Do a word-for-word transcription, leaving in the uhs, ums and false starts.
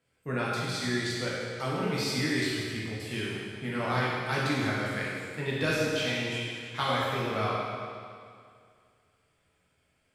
we're not too serious, but I wanna be serious with people too. You know, I I do have a faith, and it doesn't change how I feel about